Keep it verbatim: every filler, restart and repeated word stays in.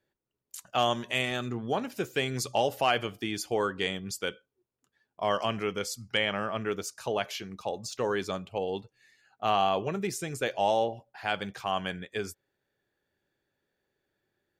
Um, and one of the things, all five of these horror games that are under this banner, under this collection called Stories Untold, uh, one of these things they all have in common is